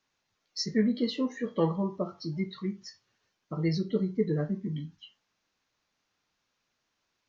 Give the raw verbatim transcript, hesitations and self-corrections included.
Ces publications furent en grande partie détruites par les autorités de la République.